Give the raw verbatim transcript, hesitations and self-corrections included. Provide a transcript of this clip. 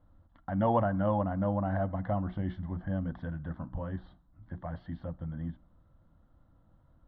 I know what I know, and I know when I have my conversations with him, it's at a different place. If I see something that he's